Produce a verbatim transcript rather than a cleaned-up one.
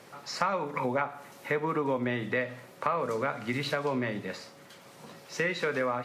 サウロがヘブル語名でパウロがギリシャ語名です。聖書では